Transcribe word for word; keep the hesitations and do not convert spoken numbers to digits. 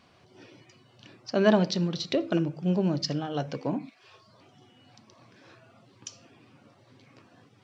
சந்தனம் வச்சு முடிச்சுட்டு இப்போ நம்ம குங்குமம் வச்சிடலாம் எல்லாத்துக்கும்.